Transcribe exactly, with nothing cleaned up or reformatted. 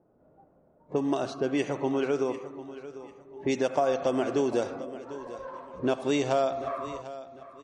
ثم أستبيحكم العذر في دقائق معدودة نقضيها